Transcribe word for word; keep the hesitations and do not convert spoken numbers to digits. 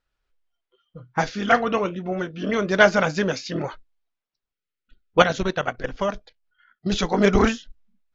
afilango donc libumu ebimi on dirait aza na zemi ya six mois wana azobeta bapele forte miso komi rouge